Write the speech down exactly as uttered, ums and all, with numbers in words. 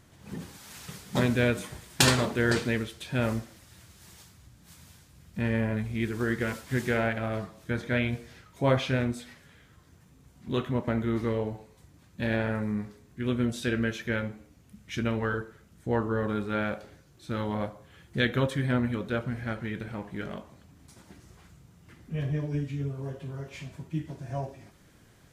My dad's friend up there, his name is Tim. And he's a very good, good guy. Uh, if you guys got any questions, look him up on Google. And if you live in the state of Michigan, you should know where Ford Road is at. So uh, yeah, go to him. He'll definitely be happy to help you out. And he'll lead you in the right direction for people to help you.